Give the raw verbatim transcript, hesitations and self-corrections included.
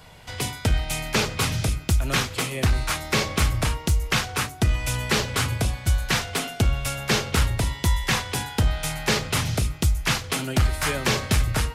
I know you can hear me. I know you can feel me.